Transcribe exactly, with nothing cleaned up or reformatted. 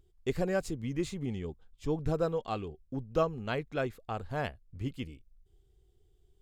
এখানে আছে বিদেশি বিনিয়োগ, চোখধাঁধানো আলো, উদ্দাম নাইটলাইফ আর হ্যাঁ, ভিখিরি